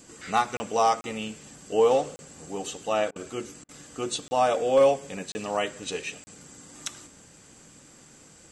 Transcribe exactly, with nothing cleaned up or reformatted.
Not going to block any oil. We'll supply it with a good, good supply of oil, and it's in the right position.